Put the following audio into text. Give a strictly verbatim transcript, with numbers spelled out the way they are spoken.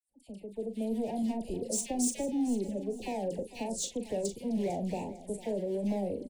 It would have made her unhappy if some sudden need had required that Cass should go to India and back before they were married.